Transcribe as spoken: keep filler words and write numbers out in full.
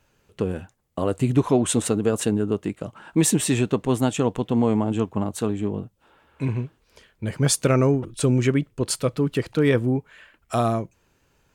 To je. Ale tých duchov už som sa viacej nedotýkal. Myslím si, že to poznačilo potom moju manželku na celý život. Mm-hmm. Nechme stranou, co může být podstatou těchto jevů a